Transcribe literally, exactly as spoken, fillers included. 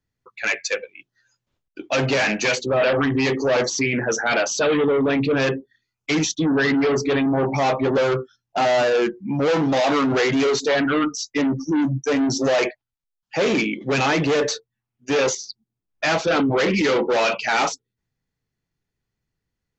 connectivity. Again, just about every vehicle I've seen has had a cellular link in it. H D radio is getting more popular. Uh, more modern radio standards include things like, hey, when I get this F M radio broadcast,